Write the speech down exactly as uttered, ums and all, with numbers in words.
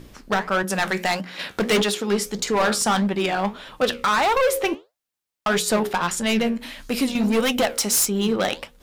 records and everything, but they just released the To Our Son video, which I always think are so fascinating because you really get to see like